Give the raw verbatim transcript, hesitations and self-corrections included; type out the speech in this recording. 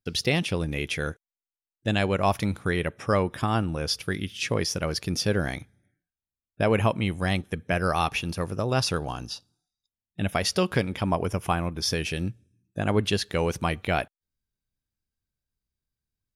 substantial in nature, then I would often create a pro-con list for each choice that I was considering. That would help me rank the better options over the lesser ones. And if I still couldn't come up with a final decision, then I would just go with my gut.